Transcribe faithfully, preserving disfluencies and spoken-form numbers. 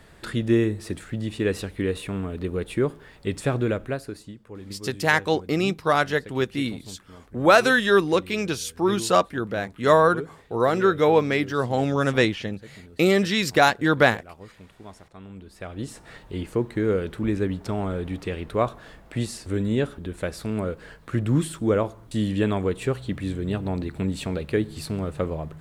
Notre idée, c'est de fluidifier la circulation des voitures et de faire de la place aussi pour les nouveaux. To tackle any project with ease, whether you're looking to spruce up your backyard or undergo a major home renovation, Angie's got your back. On trouve un certain nombre de services et il faut que tous les habitants du territoire puissent venir de façon plus douce ou alors s'ils viennent en voiture, qu'ils puissent venir dans des conditions d'accueil qui sont favorables.